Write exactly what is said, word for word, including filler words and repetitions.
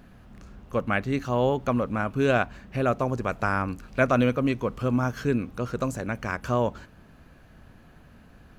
กฎหมายที่เขากำหนดมาเพื่อให้เราต้องปฏิบัติตามและตอนนี้มันก็มีกฎเพิ่มมากขึ้นก็คือต้องใส่หน้ากากเข้า